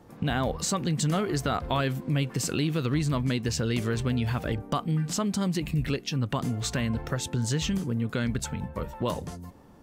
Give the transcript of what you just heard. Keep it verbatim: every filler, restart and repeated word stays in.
Now, something to note is that I've made this a lever. The reason I've made this a lever is when you have a button, sometimes it can glitch and the button will stay in the press position when you're going between both worlds.